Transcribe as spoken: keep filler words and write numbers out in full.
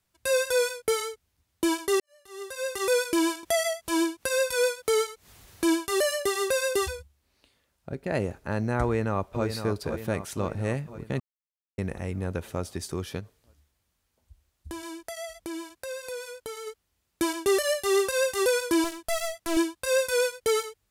Okay, and now in our post filter effect slot here, we're going to in another fuzz distortion.